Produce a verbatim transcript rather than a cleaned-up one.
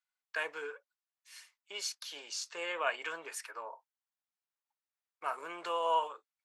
だいぶ意識してはいるんですけど、まあ運動